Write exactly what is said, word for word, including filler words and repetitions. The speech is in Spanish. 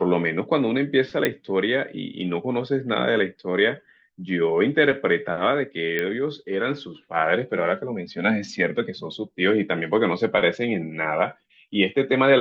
por lo menos cuando uno empieza la historia y, y no conoces nada de la historia, yo interpretaba de que ellos eran sus padres, pero ahora que lo mencionas es cierto que son sus tíos y también porque no se parecen en nada. Y este tema de